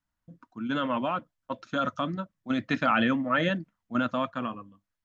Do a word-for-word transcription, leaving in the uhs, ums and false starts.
كلنا مع بعض نحط فيها ارقامنا ونتفق على يوم معين ونتوكل على الله.